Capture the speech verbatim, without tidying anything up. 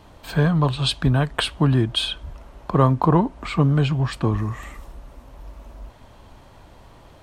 Fer amb els espinacs bullits, però en cru són més gustosos.